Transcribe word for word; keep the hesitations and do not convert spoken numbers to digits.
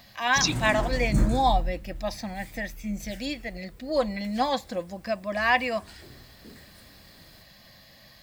a sì. parole nuove che possono essersi inserite nel tuo, nel nostro vocabolario